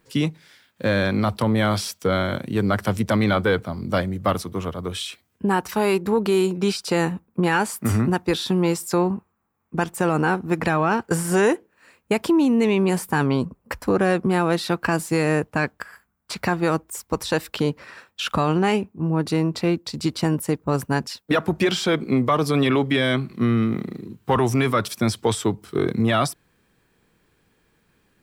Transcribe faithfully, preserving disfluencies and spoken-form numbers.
natomiast jednak ta witamina D tam daje mi bardzo dużo radości. Na twojej długiej liście miast mhm. na pierwszym miejscu Barcelona wygrała z jakimi innymi miastami, które miałeś okazję tak ciekawie od podszewki szkolnej, młodzieńczej czy dziecięcej poznać? Ja po pierwsze bardzo nie lubię porównywać w ten sposób miast.